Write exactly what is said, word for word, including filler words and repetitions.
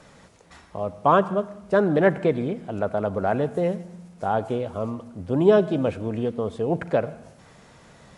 और पाँच वक्त चंद मिनट के लिए अल्लाह ताला बुला लेते हैं ताकि हम दुनिया की मशगूलियतों से उठकर